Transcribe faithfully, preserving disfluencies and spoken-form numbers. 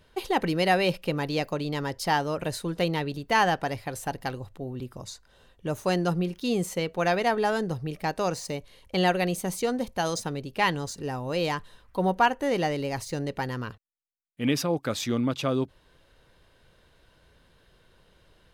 Es la primera vez que María Corina Machado resulta inhabilitada para ejercer cargos públicos. Lo fue en dos mil quince por haber hablado en dos mil catorce en la Organización de Estados Americanos, la O E A, como parte de la delegación de Panamá. En esa ocasión, Machado